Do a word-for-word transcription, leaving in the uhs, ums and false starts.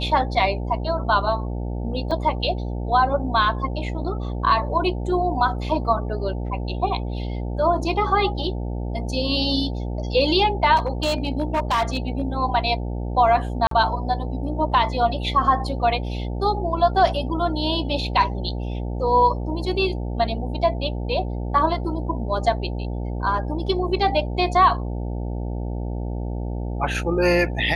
বিশাল child থাকে, ওর বাবা মৃত থাকে, ও আর ওর মা থাকে শুধু, আর ওর একটু মাথায় গন্ডগোল থাকে। হ্যাঁ, তো যেটা হয় কি, যে এলিয়েনটা ওকে বিভিন্ন কাজে, বিভিন্ন মানে পড়াশোনা বা অন্যান্য বিভিন্ন কাজে অনেক সাহায্য করে। তো মূলত এগুলো নিয়েই বেশ কাহিনী। তো তুমি যদি মানে মুভিটা দেখতে, তাহলে তুমি খুব মজা পেতে। আহ তুমি কি মুভিটা দেখতে চাও? আসলে